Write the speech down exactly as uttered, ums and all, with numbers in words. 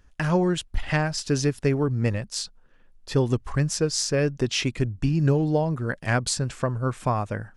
Hours passed as if they were minutes, till the princess said that she could be no longer absent from her father.